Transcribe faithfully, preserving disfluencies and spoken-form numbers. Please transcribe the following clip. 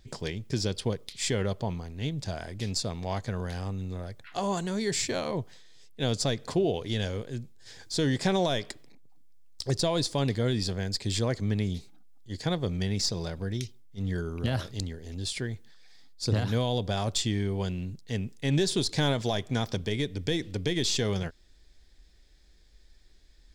because that's what showed up on my name tag. And so I'm walking around and they're like, oh, I know your show. You know, it's like, cool, you know. So you're kind of like, it's always fun to go to these events because you're like a mini, you're kind of a mini celebrity in your, yeah. uh, in your industry. So yeah. they know all about you. And, and, and this was kind of like not the biggest, the big, the biggest show in there.